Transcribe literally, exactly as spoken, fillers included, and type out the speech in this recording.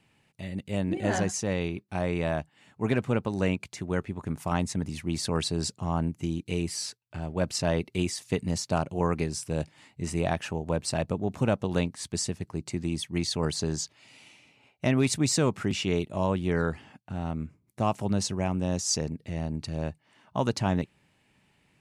And and yeah. as I say, I uh, we're going to put up a link to where people can find some of these resources on the A C E uh, website. ace fitness dot org is the is the actual website, but we'll put up a link specifically to these resources. And we we so appreciate all your um, thoughtfulness around this and and uh, all the time that